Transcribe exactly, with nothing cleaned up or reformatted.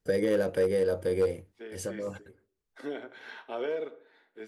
Pegué, la pegué, la pegué. Sí, Esa sí, me va. sí. A ver,